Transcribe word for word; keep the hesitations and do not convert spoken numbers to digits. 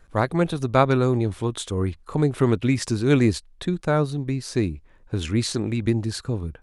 fragment of the Babylonian flood story, coming from at least as early as two thousand B C, has recently been discovered.